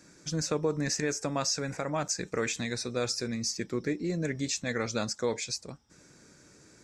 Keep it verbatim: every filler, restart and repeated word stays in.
Нужны свободные средства массовой информации, прочные государственные институты и энергичное гражданское общество.